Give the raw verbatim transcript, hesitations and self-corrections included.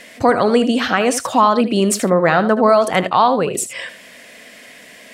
import only the highest quality beans from around the world and always